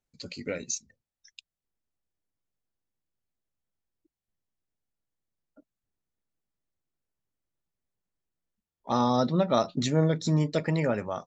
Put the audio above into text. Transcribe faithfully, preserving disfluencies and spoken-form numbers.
時ぐらいですね。ああ、でもなんか自分が気に入った国があれば